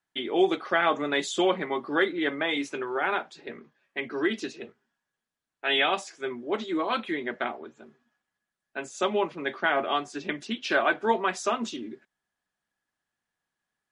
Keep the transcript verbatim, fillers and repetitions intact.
All the crowd, when they saw him, were greatly amazed and ran up to him and greeted him. And he asked them, "What are you arguing about with them?" And someone from the crowd answered him, "Teacher, I brought my son to you,